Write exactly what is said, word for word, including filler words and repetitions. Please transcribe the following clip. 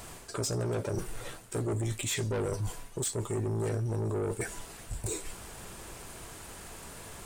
tylko za namiotem. Tego wilki się boją, uspokoili mnie Mongołowie.